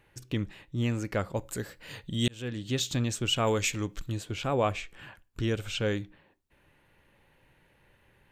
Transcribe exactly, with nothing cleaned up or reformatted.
wszystkim językach obcych. Jeżeli jeszcze nie słyszałeś lub nie słyszałaś pierwszej